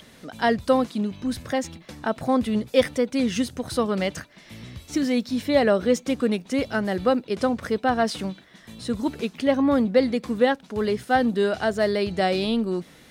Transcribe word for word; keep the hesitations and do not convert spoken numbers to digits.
haletant qui nous pousse presque à prendre une R T T juste pour s'en remettre. Si vous avez kiffé, alors restez connectés, un album est en préparation. Ce groupe est clairement une belle découverte pour les fans de As I Lay Dying ou